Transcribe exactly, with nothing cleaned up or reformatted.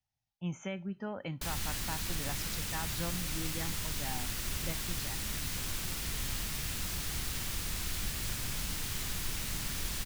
In seguito entrò a far parte della società John William O'Dell, detto Jack.